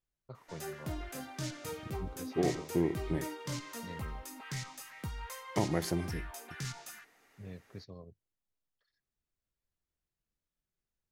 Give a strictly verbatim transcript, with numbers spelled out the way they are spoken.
생각하고 있는 것 같아요. 그래서 오, 그, 네. 네. 어, 말씀하세요. 네, 그래서